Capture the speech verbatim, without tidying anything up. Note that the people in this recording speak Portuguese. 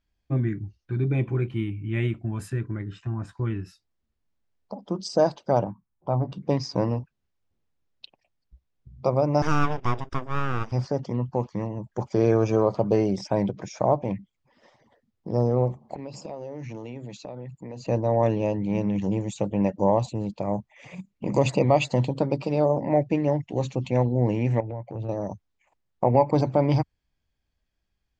Meu amigo, tudo bem por aqui? E aí, com você, como é que estão as coisas? Tá tudo certo, cara. Tava aqui pensando, tava na realidade, eu tava refletindo um pouquinho, porque hoje eu acabei saindo pro shopping, e aí eu comecei a ler uns livros, sabe? Comecei a dar uma olhadinha nos livros sobre negócios e tal, e gostei bastante. Eu também queria uma opinião tua, se tu tinha algum livro, alguma coisa, alguma coisa para me.